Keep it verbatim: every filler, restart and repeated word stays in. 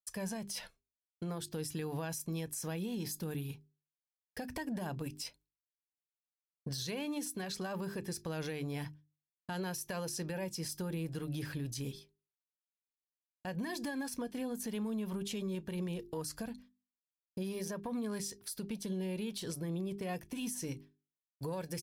сказать, но что, если у вас нет своей истории? Как тогда быть? Дженнис нашла выход из положения. Она стала собирать истории других людей. Однажды она смотрела церемонию вручения премии «Оскар», и ей запомнилась вступительная речь знаменитой актрисы, гордость